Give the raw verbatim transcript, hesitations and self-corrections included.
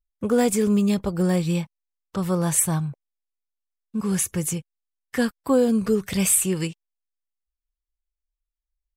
гладил меня по голове, по волосам. Господи, какой он был красивый!